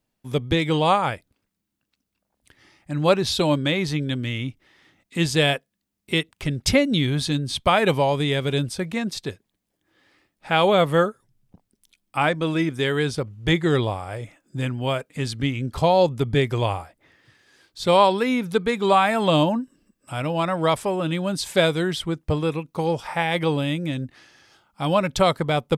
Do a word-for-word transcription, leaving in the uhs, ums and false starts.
the big lie. And what is so amazing to me is that it continues in spite of all the evidence against it. However, I believe there is a bigger lie than what is being called the big lie. So I'll leave the big lie alone. I don't want to ruffle anyone's feathers with political haggling, and I want to talk about the